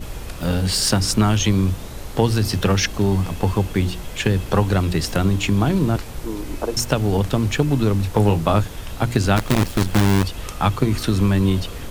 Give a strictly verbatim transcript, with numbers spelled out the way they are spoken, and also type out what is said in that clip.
sa snažím pozrieť si trošku a pochopiť, čo je program tej strany, či majú na predstavu o tom, čo budú robiť po voľbách, aké zákony chcú zmeniť, ako ich chcú zmeniť,